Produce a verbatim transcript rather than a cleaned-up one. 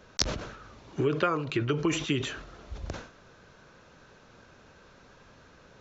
вы танки допустить